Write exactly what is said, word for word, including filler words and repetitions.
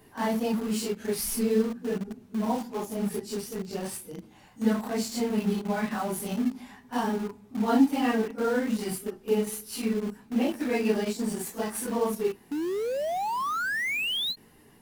I think we should pursue the multiple things that you suggested. No question we need more housing. Um, one thing I would urge is, the, is to make the regulations as flexible as we